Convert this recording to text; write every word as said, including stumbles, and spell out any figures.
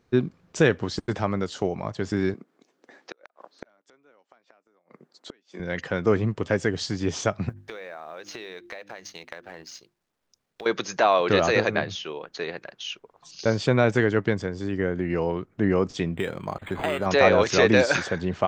这也不是他们的错嘛，就是对啊，真的有犯下这种罪行的人，可能都已经不在这个世界上。对啊，而且该判刑也该判刑。我也不知道，我觉得这也很难说，啊、这也很难说。但现在这个就变成是一个旅游旅游景点了嘛，就是让大家知道历史曾经发